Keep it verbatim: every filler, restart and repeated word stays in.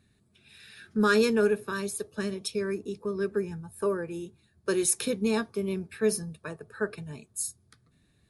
Maya notifies the Planetary Equilibrium Authority, but is kidnapped and imprisoned by the Perkinites.